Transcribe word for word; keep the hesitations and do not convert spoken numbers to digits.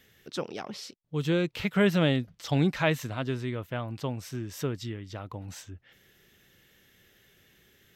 重要性。我觉得 Kate Cressman 从一开始他就是一个非常重视设计的一家公司。